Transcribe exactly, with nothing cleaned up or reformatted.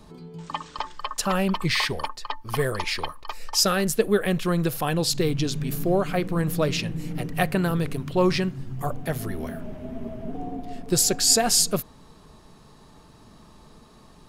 Time is short, very short. Signs that we're entering the final stages before hyperinflation and economic implosion are everywhere. The success of